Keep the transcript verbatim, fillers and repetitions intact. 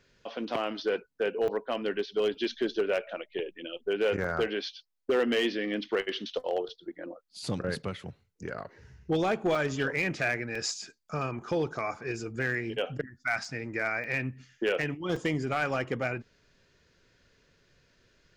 oftentimes that, that overcome their disabilities just because they're that kind of kid. You know, they're that, yeah. they're just they're amazing inspirations to all of us to begin with. Something right. special. Yeah. Well, likewise, your antagonist, um, Kolikoff, is a very, yeah. very fascinating guy. And yeah. and one of the things that I like about it